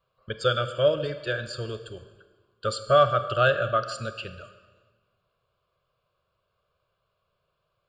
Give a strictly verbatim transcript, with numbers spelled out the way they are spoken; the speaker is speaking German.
Mit seiner Frau lebt er in Solothurn. Das Paar hat drei erwachsene Kinder.